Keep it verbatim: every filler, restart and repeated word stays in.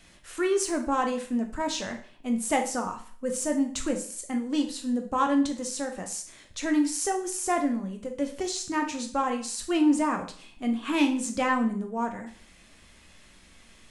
frees her body from the pressure, and sets off with sudden twists and leaps from the bottom to the surface, turning so suddenly that the fish snatcher's body swings out and hangs down in the water.